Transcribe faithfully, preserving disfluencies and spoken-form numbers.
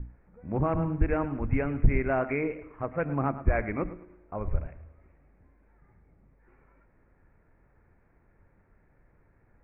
मुहामंदिराम मुदियांसेलागे हसन महत्यागिनुत अवसर आहे.